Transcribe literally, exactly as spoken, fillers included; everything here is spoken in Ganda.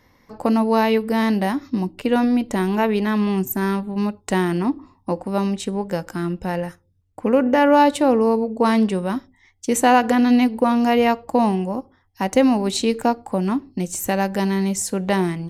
Mukono bwa Uganda mu kilomita nga bina mu nsanvu mu ttaano okuva mu kibuga Kampala. Ku ludda lwakyo olw'obugwanjuba kisalagana n'eggwanga lya Congo ate mu bukiikakkono ne kisalagana ne Sudan.